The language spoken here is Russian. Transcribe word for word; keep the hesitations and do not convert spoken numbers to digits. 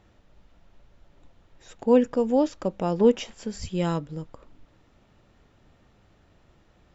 сколько воска получится с яблок